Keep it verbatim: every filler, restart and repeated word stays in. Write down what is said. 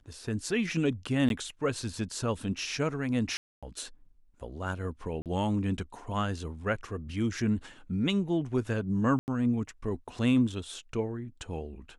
The sensation again expresses itself in shuddering and shouts, the latter prolonged into cries of retribution, mingled with that murmuring which proclaims a story told.